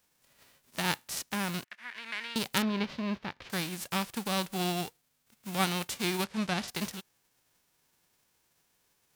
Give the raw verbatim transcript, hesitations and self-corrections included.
that um, apparently many ammunition factories after World War One or Two were converted into